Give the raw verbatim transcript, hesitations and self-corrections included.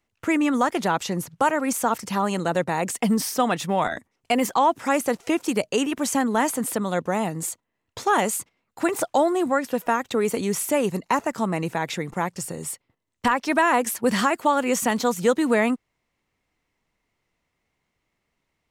premium luggage options, buttery soft Italian leather bags, and so much more. And is all priced at fifty to eighty percent less than similar brands. Plus, Quince only works with factories that use safe and ethical manufacturing practices. Pack your bags with high-quality essentials you'll be wearing.